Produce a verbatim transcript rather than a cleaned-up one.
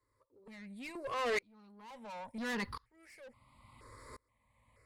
where you are at your level, you're at a crucial